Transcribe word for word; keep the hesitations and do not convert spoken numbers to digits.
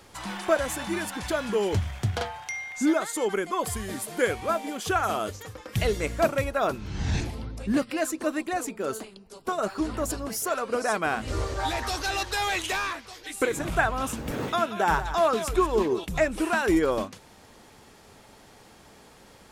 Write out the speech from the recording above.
Para seguir escuchando La Sobredosis de Radio Shack. El mejor reggaetón. Los clásicos de clásicos. Todos juntos en un solo programa. ¡Le toca a los de verdad! Presentamos Onda Old School en tu radio.